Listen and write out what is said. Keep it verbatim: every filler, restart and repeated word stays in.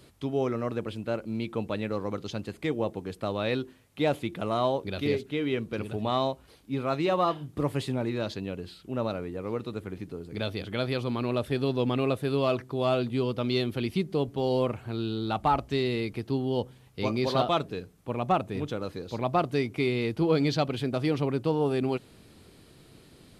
tuvo el honor de presentar mi compañero Roberto Sánchez. Qué guapo que estaba él, qué acicalado, qué, qué bien perfumado. Gracias. Irradiaba profesionalidad, señores. Una maravilla. Roberto, te felicito desde aquí. Gracias, gracias, don Manuel Acedo. Don Manuel Acedo, al cual yo también felicito por la parte que tuvo en por, esa... Por la parte. Por la parte. Muchas gracias. Por la parte que tuvo en esa presentación, sobre todo de nuestro...